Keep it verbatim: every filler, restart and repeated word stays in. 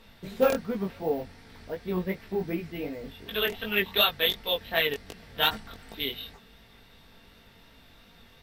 He's so good before. Like he was like full beat D N A and shit. Listen to this guy beatbox hated that fish.